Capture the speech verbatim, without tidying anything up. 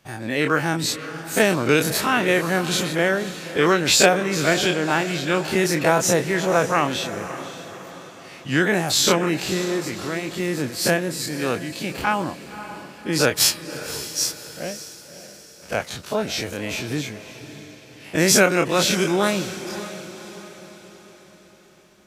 And in Abraham's family, but at the time, Abraham just was married. They were in their seventies, eventually their nineties, no kids, and God said, here's what I promise you. You're going to have so many kids and grandkids and descendants, and you're like, you can't count them. And he's like, right? That took place. You have the nation of Israel. And he said, I'm going to bless you with land.